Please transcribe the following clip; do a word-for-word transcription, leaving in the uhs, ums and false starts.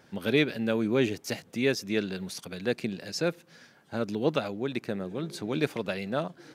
المغرب انه يواجه التحديات ديال المستقبل، لكن للاسف هذا الوضع هو اللي كما قلت هو اللي فرض علينا